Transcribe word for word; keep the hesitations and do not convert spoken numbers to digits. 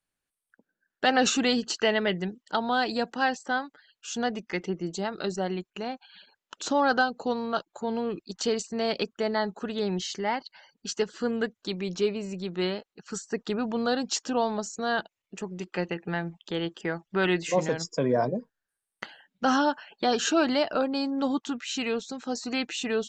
Ben aşureyi hiç denemedim ama yaparsam şuna dikkat edeceğim özellikle. Sonradan konu, konu içerisine eklenen kuru yemişler, işte fındık gibi, ceviz gibi, fıstık gibi bunların çıtır olmasına çok dikkat etmem gerekiyor. Böyle Nasıl düşünüyorum. çıtır yani? Daha, yani şöyle, örneğin nohutu pişiriyorsun, fasulyeyi pişiriyorsun.